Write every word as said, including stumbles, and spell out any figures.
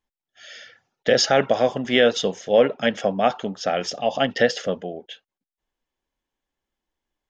Deshalb brauchen wir sowohl ein Vermarktungs- als auch ein Testverbot.